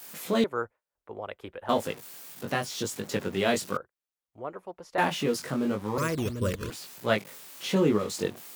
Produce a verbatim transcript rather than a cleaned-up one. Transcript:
flavor, but want to keep it healthy. But that's just the tip of the iceberg. Wonderful pistachios come in a variety of flavors, like chili roasted,